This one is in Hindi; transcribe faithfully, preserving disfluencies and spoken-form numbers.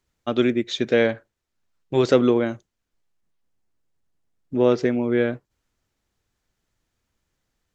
माधुरी दीक्षित है, वो सब लोग हैं। बहुत सही मूवी है।